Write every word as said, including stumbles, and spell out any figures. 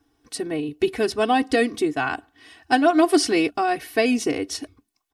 to me, because when I don't do that, and obviously I phase it,